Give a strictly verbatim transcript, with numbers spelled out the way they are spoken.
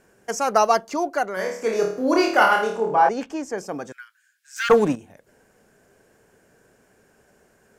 ऐसा दावा क्यों कर रहे हैं, इसके लिए पूरी कहानी को बारीकी से समझना जरूरी है।